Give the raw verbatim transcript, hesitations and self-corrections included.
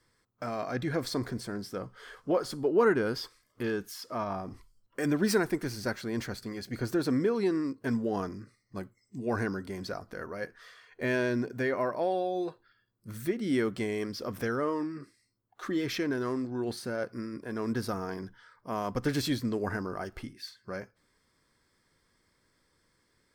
Uh, I do have some concerns though. What? So, but what it is, it's um, and the reason I think this is actually interesting is because there's a million and one like Warhammer games out there, right? And they are all video games of their own creation and own rule set and, and own design, uh, but they're just using the Warhammer I Ps, right?